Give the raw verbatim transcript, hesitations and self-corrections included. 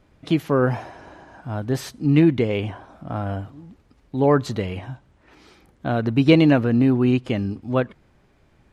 Thank you for uh, this new day, uh, Lord's Day, uh, the beginning of a new week, and what